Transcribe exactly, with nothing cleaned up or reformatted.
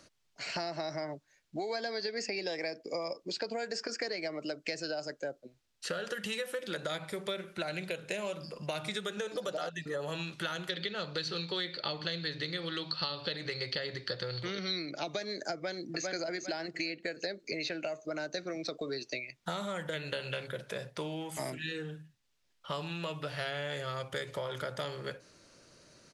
हाँ, हाँ, हाँ। वो वाला मुझे भी सही लग रहा है। तो अ, उसका थोड़ा डिस्कस करें क्या, मतलब कैसे जा सकते हैं अपन? चल तो ठीक है, फिर लद्दाख के ऊपर प्लानिंग करते हैं, और बाकी जो बंदे हैं उनको बता लद्दाख। देंगे अब हम प्लान करके ना, बस उनको एक आउटलाइन भेज देंगे, वो लोग हाँ कर ही देंगे, क्या ही दिक्कत है उनको। हुँ, हुँ। अपन अपन डिस्कस अभी प्लान क्रिएट करते हैं, इनिशियल ड्राफ्ट बनाते हैं, फिर उन सबको भेज देंगे। हाँ, हाँ, डन, डन, डन करते हैं। तो हाँ। फिर हम अब हैं यहाँ पे कोलकाता में।